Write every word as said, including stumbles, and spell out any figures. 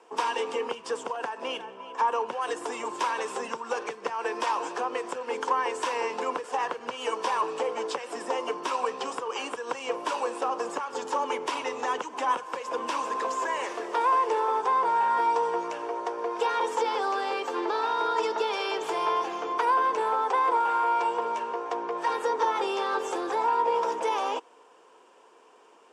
Give me just what I need. I don't wanna see you finally see you looking down and out. Coming to me crying, saying you miss having me around. Gave you chances and you blew it. You so easily influenced. All the times you told me beat it. Now you gotta face the music. I'm saying I know that I gotta stay away from all your games. And I know that I found somebody else to love me one day.